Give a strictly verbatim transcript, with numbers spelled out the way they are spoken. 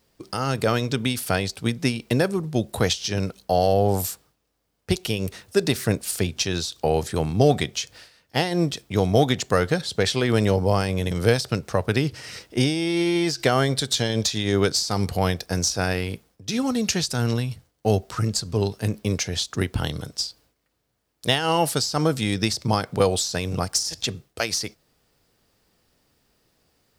are going to be faced with the inevitable question of picking the different features of your mortgage. And your mortgage broker, especially when you're buying an investment property, is going to turn to you at some point and say, do you want interest only or principal and interest repayments? Now, for some of you, this might well seem like such a basic